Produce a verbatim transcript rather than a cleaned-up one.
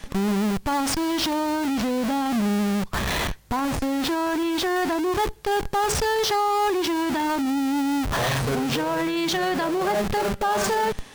Pour par ce joli jeu d'amour, par ce joli jeu d'amourette, par ce joli jeu d'amour, ce joli jeu d'amourette, par ce